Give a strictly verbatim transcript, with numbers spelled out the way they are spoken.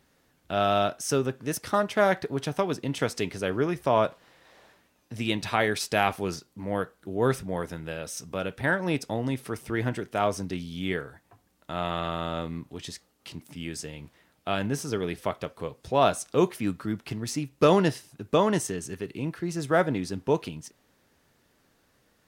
Uh, so the, this contract, which I thought was interesting because I really thought the entire staff was more worth more than this, but apparently it's only for three hundred thousand dollars a year, um, which is confusing. Uh, and this is a really fucked up quote. Plus, Oakview Group can receive bonus bonuses if it increases revenues and bookings.